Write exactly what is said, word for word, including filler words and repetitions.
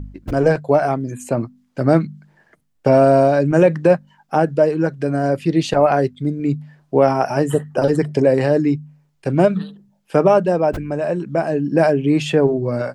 ملاك واقع من السماء. تمام. فالملاك ده قعد بقى يقول لك ده انا في ريشه وقعت مني وعايزك عايزك تلاقيها لي. تمام. فبعد بعد ما لقى بقى لقى الريشه و...